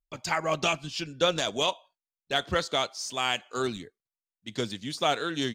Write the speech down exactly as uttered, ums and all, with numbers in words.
but Tyrod Dodson shouldn't have done that. Well, Dak Prescott slide earlier, because if you slide earlier,